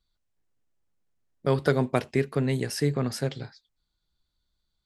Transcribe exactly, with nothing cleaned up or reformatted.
Me gusta compartir con ellas, sí, conocerlas.